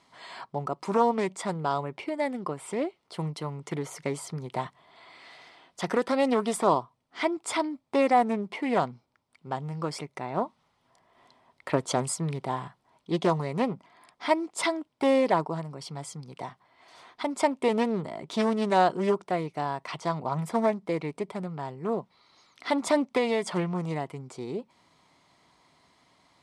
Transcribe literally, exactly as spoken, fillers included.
뭔가 부러움을 찬 마음을 표현하는 것을 종종 들을 수가 있습니다. 자, 그렇다면 여기서 한참 때라는 표현 맞는 것일까요? 그렇지 않습니다. 이 경우에는 한창 때라고 하는 것이 맞습니다. 한창 때는 기운이나 의욕 따위가 가장 왕성한 때를 뜻하는 말로 한창 때의 젊은이라든지